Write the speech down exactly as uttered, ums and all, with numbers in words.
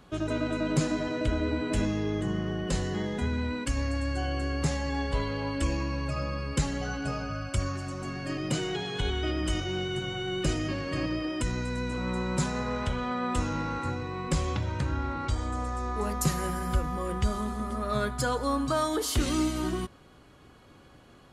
Cháu ôm bao